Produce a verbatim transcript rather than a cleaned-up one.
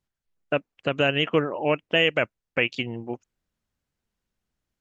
สัปสัปดาห์นี้คุณโอ๊ตได้แบบไปกินบุฟ